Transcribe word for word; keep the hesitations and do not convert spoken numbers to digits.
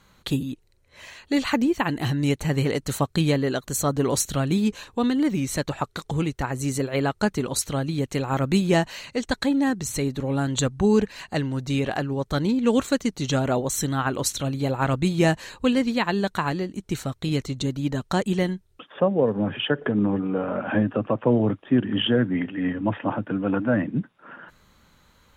كي. للحديث عن أهمية هذه الاتفاقية للاقتصاد الأسترالي وما الذي ستحققه لتعزيز العلاقات الأسترالية العربية، التقينا بالسيد رولاند جبور المدير الوطني لغرفة التجارة والصناعة الأسترالية العربية، والذي علق على الاتفاقية الجديدة قائلا: تصور ما في شك أنه هي تطور كتير إيجابي لمصلحة البلدين،